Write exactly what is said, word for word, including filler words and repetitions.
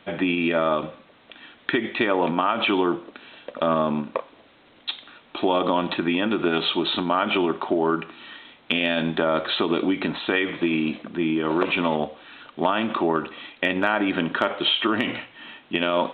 the uh, pigtail, a modular um, plug onto the end of this with some modular cord, and uh, so that we can save the the original line cord and not even cut the string, you know.